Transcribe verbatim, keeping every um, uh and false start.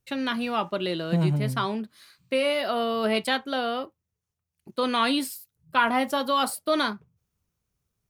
नाही वापरलेलं हं, जिथे हं. साउंड ते अ, ह्याच्यातलं तो नॉईज काढायचा जो असतो ना